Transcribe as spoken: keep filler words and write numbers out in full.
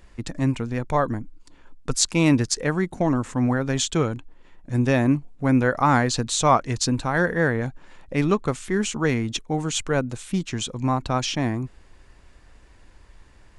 to enter the apartment, but scanned its every corner from where they stood, and then, when their eyes had sought its entire area, a look of fierce rage overspread the features of Ma Ta Shang.